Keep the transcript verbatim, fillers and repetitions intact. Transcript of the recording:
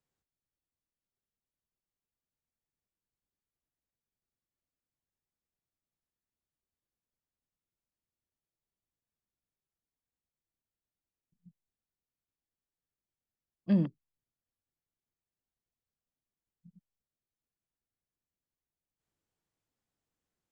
嗯